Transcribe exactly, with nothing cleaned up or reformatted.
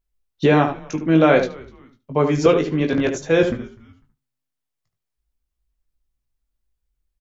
Ja, tut mir leid. Aber wie soll ich mir denn jetzt helfen?